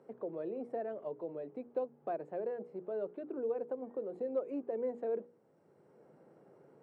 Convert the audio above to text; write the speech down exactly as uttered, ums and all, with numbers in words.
como el Instagram o como el TikTok para saber anticipado qué otro lugar estamos conociendo y también saber